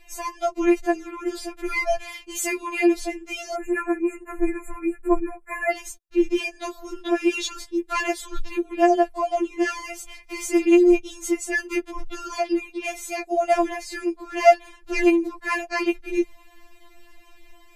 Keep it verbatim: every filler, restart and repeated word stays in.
Pasando por esta dolorosa prueba y según a los sentidos lavamientos de los obispos locales, pidiendo junto a ellos y para sus tribuladas comunidades que se brinde incesante por toda la Iglesia una oración coral para invocar al Espíritu